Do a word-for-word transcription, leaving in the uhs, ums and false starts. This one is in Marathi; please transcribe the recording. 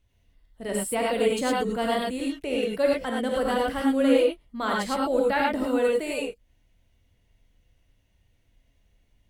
रस्त्याकडेच्या दुकानातील तेलकट अन्नपदार्थांमुळे माझ्या पोटात ढवळते.